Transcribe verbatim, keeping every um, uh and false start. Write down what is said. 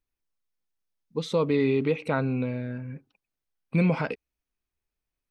بص هو بي- بيحكي عن آه، اتنين محققين.